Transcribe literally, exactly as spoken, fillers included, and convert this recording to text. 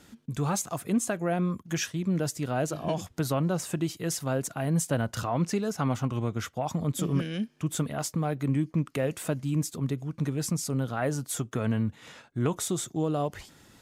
Du hast auf Instagram geschrieben, dass die Reise auch mhm. besonders für dich ist, weil es eines deiner Traumziele ist, haben wir schon drüber gesprochen, und zu, mhm. du zum ersten Mal genügend Geld verdienst, um dir guten Gewissens so eine Reise zu gönnen. Luxusurlaub